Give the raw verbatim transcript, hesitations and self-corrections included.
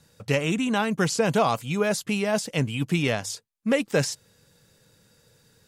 Up to eighty-nine percent off U S P S and U P S. Make the